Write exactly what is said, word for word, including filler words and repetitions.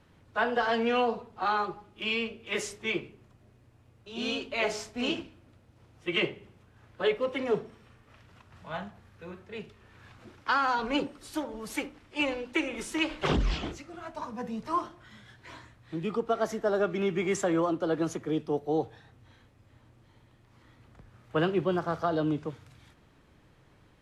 Tandaan nyo ang E S T. E S T? Sige, paikutin nyo. One, two, three. Ami, susi, intisi. Sigurado ka ba dito? Hindi ko pa kasi talaga binibigay sa'yo ang talagang sekreto ko. Walang iba nakakaalam nito.